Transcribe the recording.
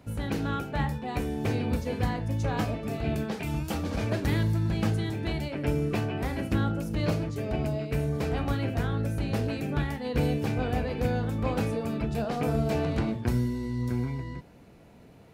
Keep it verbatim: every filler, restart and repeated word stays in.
In my backpack, hey, would you like to try a pair? The man from Legion bit it, and his mouth was filled with joy. And when he found the seed, he planted it for every girl and boy to enjoy.